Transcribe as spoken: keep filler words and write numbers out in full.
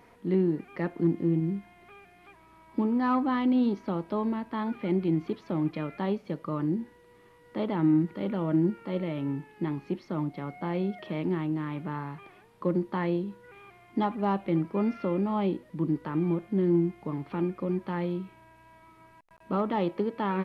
หรือกับอื่นๆหุนเงาวายนี่สอโตมาตั้งแฟนดินสิบสองเจ้าใต้เสียก่อนใต้ดำใต้ร้อนใต้แหลงหนังสิบสองเจ้าใต้แข็งง่ายๆว่าก้นไตนับว่าเป็นก้นโซน้อยบุญตำหมดหนึ่งกวางฟันก้นไตเบาใดตื้อตา